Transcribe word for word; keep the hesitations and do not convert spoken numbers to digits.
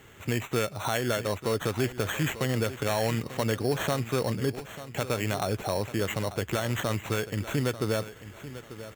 Das nächste Highlight aus deutscher Sicht, das Skispringen der Frauen von der Großschanze und mit Katharina Althaus, die ja schon auf der kleinen Schanze im Teamwettbewerb